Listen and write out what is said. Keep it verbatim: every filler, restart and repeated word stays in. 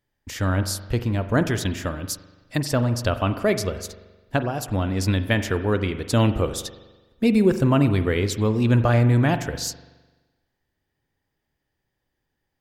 insurance, picking up renter's insurance, and selling stuff on Craigslist. That last one is an adventure worthy of its own post. Maybe with the money we raise, we'll even buy a new mattress.